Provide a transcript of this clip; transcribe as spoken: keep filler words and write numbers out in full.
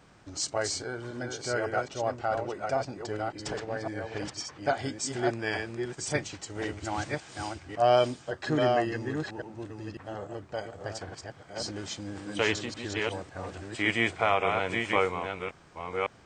Space. Uh, mentioned earlier about dry powder, what it doesn't do is take away any of the heat. That heat's still in there, potentially to reignite it. Um, a cooling medium would be a better solution than dry powder. So you'd use powder and then foam up.